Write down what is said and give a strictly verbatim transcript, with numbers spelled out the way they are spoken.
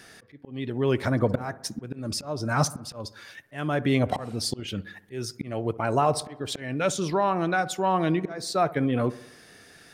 People need to really kind of go back to within themselves and ask themselves, am I being a part of the solution? Is, you know, with my loudspeaker saying, this is wrong and that's wrong and you guys suck, and, you know,